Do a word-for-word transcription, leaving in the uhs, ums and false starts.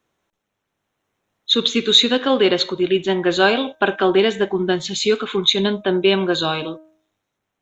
Substitució de calderes que utilitzen gasoil per calderes de condensació que funcionen també amb gasoil.